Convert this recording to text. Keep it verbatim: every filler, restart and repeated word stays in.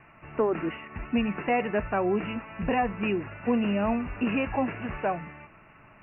Todos. Ministério da Saúde, Brasil, União e Reconstrução.